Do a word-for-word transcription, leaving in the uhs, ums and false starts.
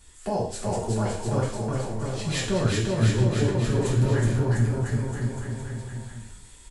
False. She started.